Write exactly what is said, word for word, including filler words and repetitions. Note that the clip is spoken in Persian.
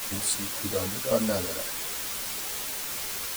موسیقیدانی را ندارد.